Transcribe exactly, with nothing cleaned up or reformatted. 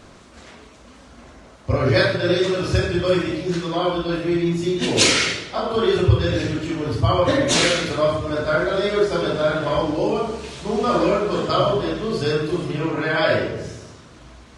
Projeto de lei número cento e dois, de quinze de nove de dois mil e vinte e cinco, autoriza o Poder Executivo Municipal a aplicar o novo comentário da Lei Orçamentária Anual LOA, num valor total de duzentos mil reais.